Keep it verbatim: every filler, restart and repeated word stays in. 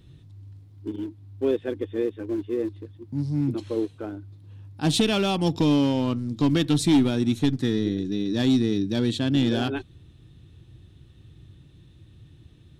y puede ser que se dé esa coincidencia, ¿sí? Uh-huh. No fue buscada. Ayer hablábamos con, con Beto Silva, dirigente de, de, de ahí de, de Avellaneda.